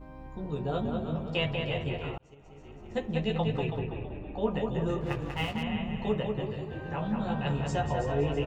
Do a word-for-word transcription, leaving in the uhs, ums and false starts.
Của người lớn, cha mẹ thì thích những cái công việc cố định lương hàng tháng, cố định đóng bảo hiểm xã hội